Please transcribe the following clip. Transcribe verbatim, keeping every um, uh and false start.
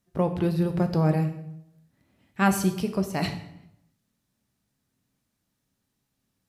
proprio sviluppatore. Ah sì, che cos'è?